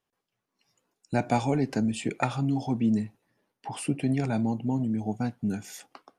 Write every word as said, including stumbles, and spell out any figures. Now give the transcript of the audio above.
La parole est à Monsieur Arnaud Robinet, pour soutenir l'amendement numéro vingt-neuf.